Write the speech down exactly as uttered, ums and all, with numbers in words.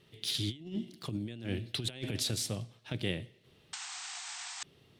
긴 겉면을 두 장에 걸쳐서 하게